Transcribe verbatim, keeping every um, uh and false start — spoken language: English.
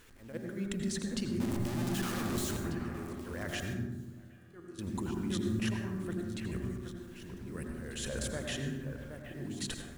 and I agree to discontinue your action. There isn't good reason for continuing your entire satisfaction at least.